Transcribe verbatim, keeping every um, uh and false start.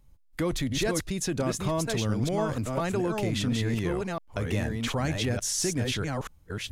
Go to jets pizza dot com to learn more and find a location near you. Again, try Jet's signature